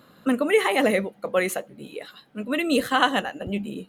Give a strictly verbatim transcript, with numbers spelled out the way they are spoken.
มันก็ไม่ได้ให้อะไรกับบริษัทอยู่ดีอะค่ะมันก็ไม่ได้มีค่าขนาดนั้นอยู่ดี